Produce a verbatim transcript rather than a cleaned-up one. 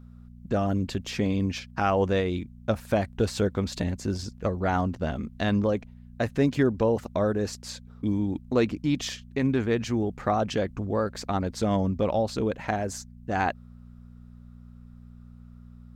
done to change how they affect the circumstances around them. And like, I think you're both artists who, like, each individual project works on its own, but also it has that